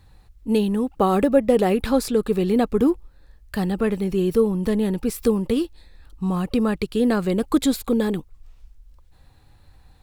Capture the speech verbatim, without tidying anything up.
నేను పాడుబడ్డ లైట్ హౌస్లోకి వెళ్ళినప్పుడు, కనబడనిది ఏదో ఉందని అనిపిస్తూ ఉంటే మాటిమాటికి నా వెనక్కు చూసుకున్నాను.